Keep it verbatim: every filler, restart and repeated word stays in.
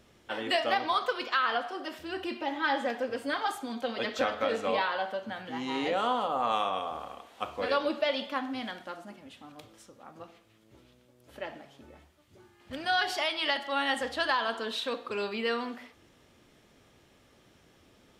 De nem mondtam, hogy állatok, de főképpen háziállatok, de azt nem azt mondtam, hogy, hogy akkor a többi a... állatot nem lehet. Ja, akkor... Meg amúgy pelikánt miért nem tartasz? Nekem is van ott a szobámban. Frednek hívják. Nos, ennyi lett volna ez a csodálatos, sokkoló videónk.